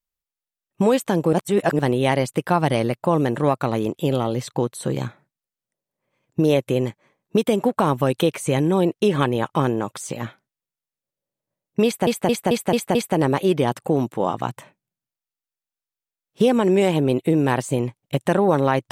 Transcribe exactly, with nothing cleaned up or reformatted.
Muistan, kun Zyöngväni järjesti kavereille kolmen ruokalajin illalliskutsuja. Mietin, miten kukaan voi keksiä noin ihania annoksia. Mistä, mistä, mistä, mistä, mistä, mistä nämä ideat kumpuavat? Hieman myöhemmin ymmärsin, että ruoanlaitto